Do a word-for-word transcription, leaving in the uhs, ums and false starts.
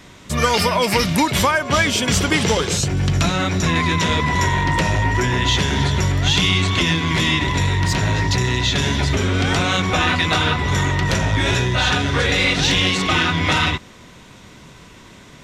Over, over Good Vibrations, the Beach Boys. I'm picking up good vibrations. She's giving me the excitations. I'm picking up good vibrations. She's giving me